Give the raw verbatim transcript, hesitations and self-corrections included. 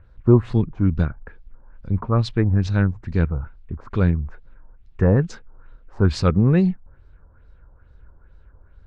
Villefort drew back, and clasping his hands together, exclaimed, "Dead? So suddenly?"